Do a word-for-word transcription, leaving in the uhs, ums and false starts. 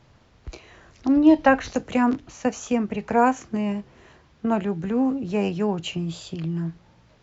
ну мне так что прям совсем прекрасные но люблю я ее очень сильно